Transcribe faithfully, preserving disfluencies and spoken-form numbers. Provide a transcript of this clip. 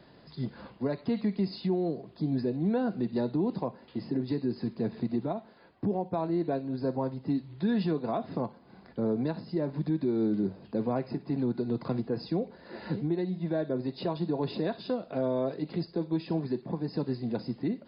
Voilà quelques questions qui nous animent, mais bien d'autres, et c'est l'objet de ce café débat. Pour en parler, bah, nous avons invité deux géographes. Euh, merci à vous deux de, de, d'avoir accepté nos, de notre invitation. Mélanie Duval, bah, vous êtes chargée de recherche, euh, et Christophe Bochon, vous êtes professeur des universités.